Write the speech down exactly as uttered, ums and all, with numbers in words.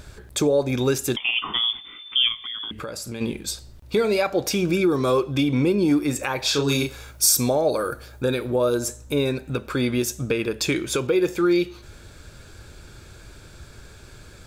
to all the listed press menus. Here on the Apple T V remote, the menu is actually smaller than it was in the previous Beta two. So Beta three,